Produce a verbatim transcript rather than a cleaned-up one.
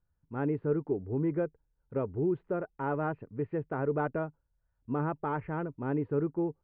मानिसहरूको भूमिगत र भूस्तर आवास विशेषताहरूबाट महापाषाण मानिसहरूको